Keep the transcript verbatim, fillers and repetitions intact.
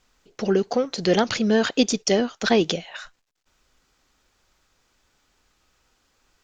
pour le compte de l'imprimeur-éditeur Draeger.